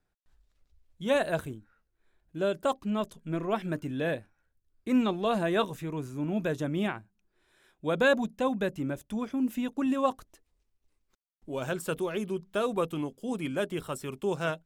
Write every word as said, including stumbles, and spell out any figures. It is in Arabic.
يا أخي، لا تقنط من رحمة الله، إن الله يغفر الذنوب جميعا، وباب التوبة مفتوح في كل وقت. وهل ستعيد التوبة نقودي التي خسرتها